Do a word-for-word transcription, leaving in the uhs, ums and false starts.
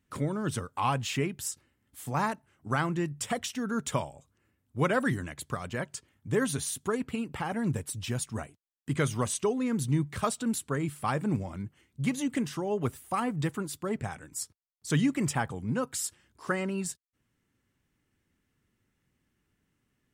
Corners or odd shapes? Flat, rounded, textured, or tall? Whatever your next project, there's a spray paint pattern that's just right. Because Rust-Oleum's new Custom Spray five in one gives you control with five different spray patterns. So you can tackle nooks, crannies,